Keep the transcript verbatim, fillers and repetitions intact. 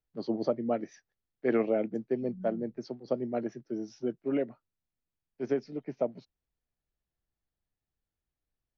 no somos animales, pero realmente mentalmente somos animales, entonces ese es el problema. Entonces eso es lo que estamos.